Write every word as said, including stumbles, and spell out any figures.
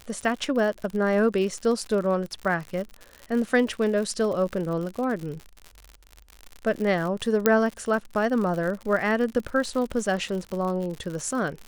The statuette of Niobe still stood on its bracket, and the French window still opened on the garden. But now, to the relics left by the mother, were added the personal possessions belonging to the son.